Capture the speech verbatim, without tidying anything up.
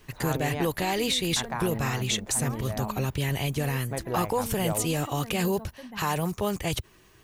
körbe lokális és globális szempontok alapján egyaránt. A konferencia a KEHOP három pont egy